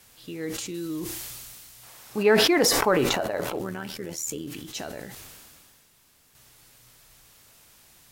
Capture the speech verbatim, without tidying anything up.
here to, we are here to support each other, but we're not here to save each other.